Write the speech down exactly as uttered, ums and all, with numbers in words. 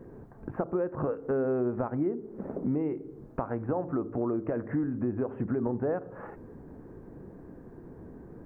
Ça peut être euh, varié, mais par exemple pour le calcul des heures supplémentaires,